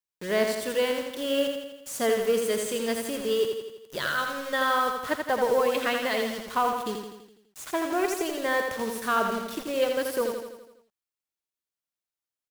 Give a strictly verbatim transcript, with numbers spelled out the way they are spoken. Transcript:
ꯔꯦꯁꯇꯨꯔꯦꯟꯠꯀꯤ ꯁꯔꯚꯤꯁꯁꯤꯡ ꯑꯁꯤꯗꯤ ꯌꯥꯝꯅ ꯐꯠꯇꯕ ꯑꯣꯏ ꯍꯥꯏꯅ ꯑꯩ ꯐꯥꯎꯈꯤ꯫ ꯁꯔꯚꯔꯁꯤꯡꯅ ꯊꯧꯁꯥꯕꯤꯈꯤꯗꯦ ꯑꯃꯁꯨꯡ